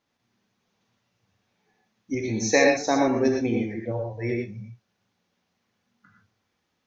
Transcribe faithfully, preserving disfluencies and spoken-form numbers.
You can send someone with me if you don't believe me.